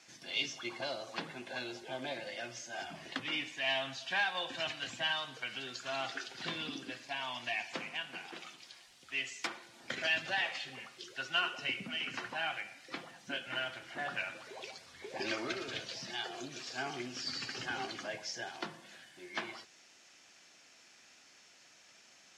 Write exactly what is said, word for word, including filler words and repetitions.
Space because they're composed primarily of sound. These sounds travel from the sound producer to the sound apprehender. This transaction does not take place without a certain amount of pleasure. In the world of sound, sounds sound like sound.